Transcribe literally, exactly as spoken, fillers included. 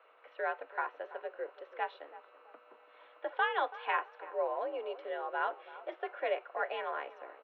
throughout the process of a group discussion. The final task role you need to know about is the critic or analyzer.